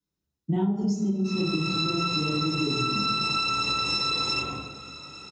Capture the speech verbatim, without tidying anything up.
Now these things have been spoken and forgiven.